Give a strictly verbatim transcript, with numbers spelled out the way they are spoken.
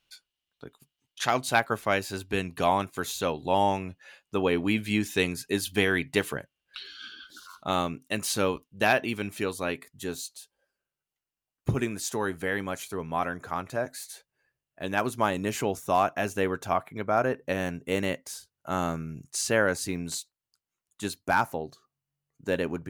like child sacrifice has been gone for so long. The way we view things is very different. Um, and so that even feels like just putting the story very much through a modern context. And that was my initial thought as they were talking about it. And in it, um, Sarah seems just baffled that it would